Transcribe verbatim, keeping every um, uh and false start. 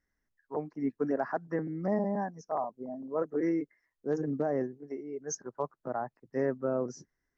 ممكن يكون إلى حد ما يعني صعب، يعني برضه إيه، لازم بقى يا زميلي إيه نصرف أكتر على الكتابة